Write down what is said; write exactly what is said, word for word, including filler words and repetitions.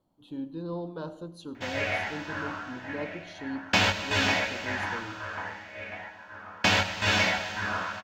Longitudinal method surveys implement magnetic shape wave for this day.